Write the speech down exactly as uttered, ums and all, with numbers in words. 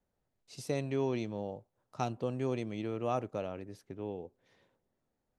四川料理も広東料理もいろいろあるからあれですけど、